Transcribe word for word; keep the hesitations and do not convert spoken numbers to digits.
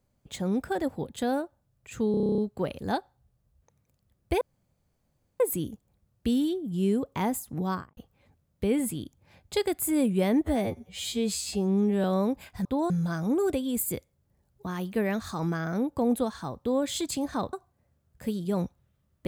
乘客的火车出轨了。Busy, B U S Y, busy 这个字原本是形容很多忙碌的意思。哇，一个人好忙，工作好多，事情好多，可以用